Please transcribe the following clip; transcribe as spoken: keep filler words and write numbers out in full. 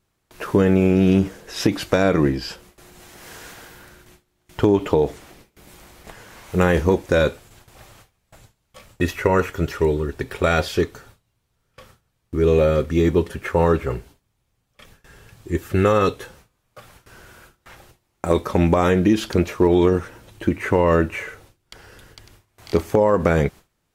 twenty-six batteries total, and I hope that this charge controller, the classic, will uh, be able to charge them. If not, I'll combine this controller to charge the far bank.